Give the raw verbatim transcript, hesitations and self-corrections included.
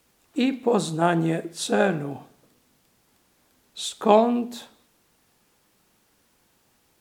i poznanie celu. Skąd